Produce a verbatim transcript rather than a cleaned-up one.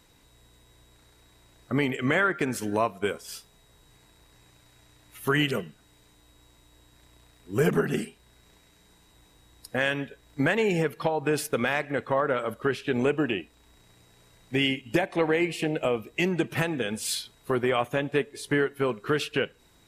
I mean, Americans love this. Freedom. Liberty. And many have called this the Magna Carta of Christian liberty, the Declaration of Independence for the authentic, Spirit-filled Christian.